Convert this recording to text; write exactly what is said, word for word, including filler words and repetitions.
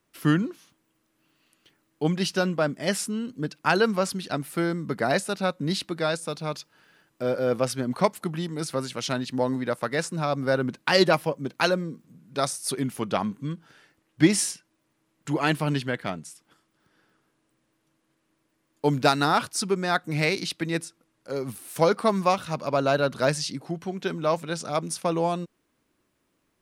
fünf, um dich dann beim Essen mit allem, was mich am Film begeistert hat, nicht begeistert hat, äh, was mir im Kopf geblieben ist, was ich wahrscheinlich morgen wieder vergessen haben werde, mit, all davon, mit allem das zu infodumpen, bis du einfach nicht mehr kannst. Um danach zu bemerken, hey, ich bin jetzt äh, vollkommen wach, habe aber leider dreißig I Q-Punkte im Laufe des Abends verloren.